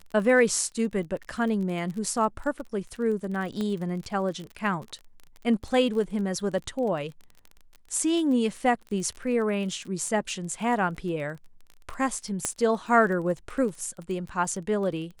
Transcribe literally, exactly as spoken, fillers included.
A very stupid but cunning man who saw perfectly through the naive and intelligent Count, and played with him as with a toy. Seeing the effect these prearranged receptions had on Pierre, pressed him still harder with proofs of the impossibility